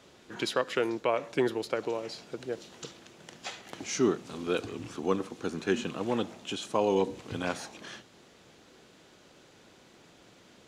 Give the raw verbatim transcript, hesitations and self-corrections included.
disruption, but things will stabilize. Yeah. Sure. That was a wonderful presentation. I want to just follow up and ask